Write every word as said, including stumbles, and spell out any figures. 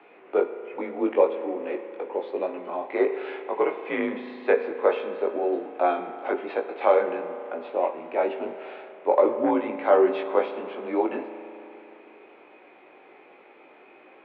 but we would like to broaden it across the London market. I've got a few sets of questions that will um, hopefully set the tone and, and start the engagement, but I would encourage questions from the audience.